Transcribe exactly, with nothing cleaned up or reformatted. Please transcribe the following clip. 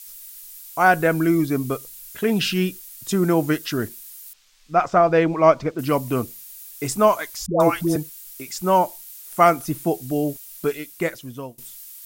I had them losing, but clean sheet, two nil victory. That's how they like to get the job done. It's not exciting. It's not fancy football, but it gets results.